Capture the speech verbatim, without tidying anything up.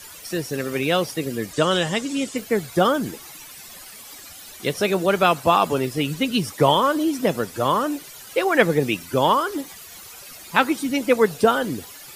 and everybody else thinking they're done. And how can you think they're done? It's like a What About Bob when they say, you think he's gone? He's never gone. They were never going to be gone. How could you think they were done?